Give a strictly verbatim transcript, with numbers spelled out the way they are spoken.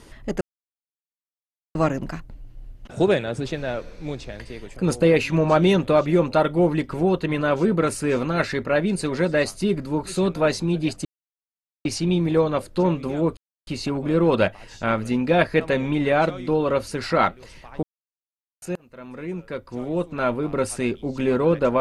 этого рынка. К настоящему моменту объем торговли квотами на выбросы в нашей провинции уже достиг двухсот восьмидесяти семи миллионов тонн двуокиси углерода, а в деньгах это миллиард долларов США. Центром рынка квот на выбросы углерода